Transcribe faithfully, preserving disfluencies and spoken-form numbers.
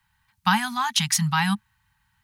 Biologics and bio